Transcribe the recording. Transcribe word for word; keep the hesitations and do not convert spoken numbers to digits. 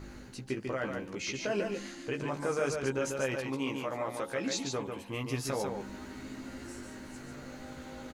Теперь правильно мы посчитали, при этом отказались предоставить мне информацию о количестве домов, то есть меня интересовало,